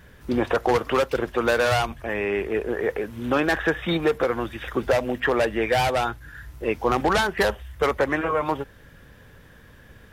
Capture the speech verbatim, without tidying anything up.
y nuestra cobertura territorial era eh, eh, no inaccesible, pero nos dificultaba mucho la llegada eh, con ambulancias, pero también lo vemos